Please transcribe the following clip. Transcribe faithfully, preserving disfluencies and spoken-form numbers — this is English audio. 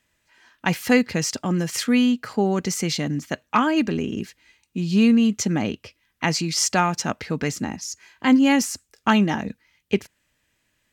I focused on the three core decisions that I believe you need to make as you start up your business. And yes, I know, it